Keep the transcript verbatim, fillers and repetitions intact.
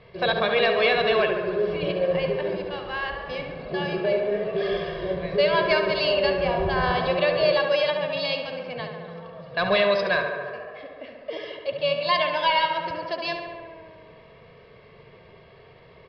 ¿Está la familia apoyándote igual? Sí, ahí está mi papá también, está mi país. Estoy demasiado feliz, gracias. O sea, yo creo que el apoyo de la familia es incondicional. ¿Estás muy emocionada? Sí. Es que, claro, no ganábamos hace mucho tiempo.